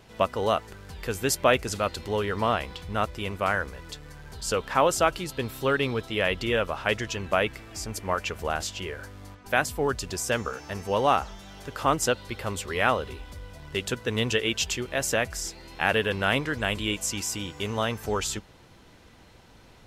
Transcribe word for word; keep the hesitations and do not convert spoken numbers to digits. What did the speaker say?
Buckle up, because this bike is about to blow your mind, not the environment. So Kawasaki's been flirting with the idea of a hydrogen bike since March of last year. Fast forward to December, and voila, the concept becomes reality. They took the Ninja H two S X, added a nine hundred ninety-eight c c inline four super